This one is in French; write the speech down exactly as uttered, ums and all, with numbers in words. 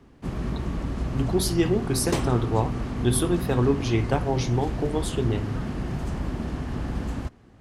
Nous considérons que certains droits ne sauraient faire l'objet d'arrangements conventionnels.